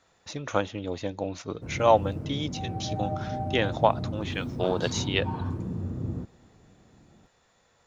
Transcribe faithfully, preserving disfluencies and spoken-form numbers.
星传讯有限公司是澳门第一间提供电话通讯服务的企业。